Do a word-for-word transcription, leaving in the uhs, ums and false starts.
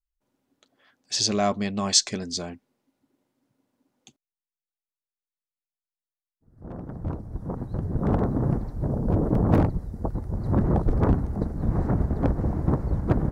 This has allowed me a nice killing zone.